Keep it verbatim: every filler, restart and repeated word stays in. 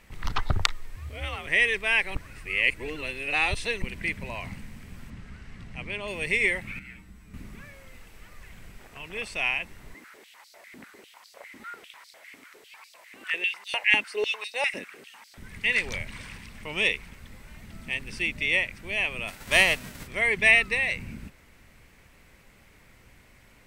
Well, I'm headed back on the Expo that I assume where the people are. I've been over here on this side, and there's not absolutely nothing anywhere for me and the C T X. We're having a bad, very bad day.